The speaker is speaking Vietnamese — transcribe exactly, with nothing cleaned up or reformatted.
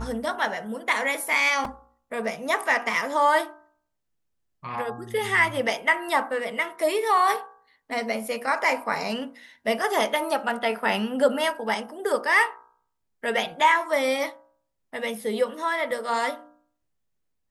hình thức mà bạn muốn tạo ra sao, rồi bạn nhấp vào tạo thôi. Rồi À, bước thứ hai thì bạn đăng nhập và bạn đăng ký thôi. Là bạn sẽ có tài khoản, bạn có thể đăng nhập bằng tài khoản Gmail của bạn cũng được á. Rồi bạn download về, rồi bạn sử dụng thôi là được rồi.